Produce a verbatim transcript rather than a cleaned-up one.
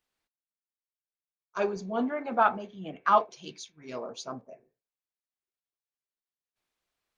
I was wondering about making an outtakes reel or something.